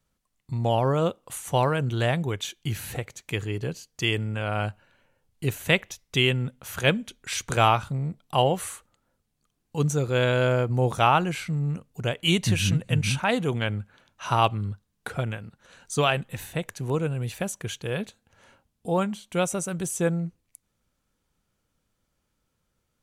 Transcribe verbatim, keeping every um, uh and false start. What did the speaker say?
Moral Foreign Language Effekt geredet. Den äh, Effekt, den Fremdsprachen auf unsere moralischen oder ethischen mhm, Entscheidungen haben können. So ein Effekt wurde nämlich festgestellt und du hast das ein bisschen